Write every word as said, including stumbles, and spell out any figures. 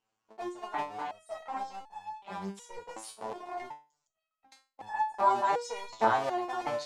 into the right mindset as you're going into this school year. That's all my cheers, John.